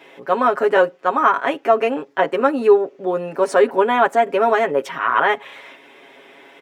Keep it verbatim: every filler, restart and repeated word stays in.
咁啊佢就諗下，誒、哎、究竟誒點樣要換個水管咧，或者係點樣揾人嚟查咧？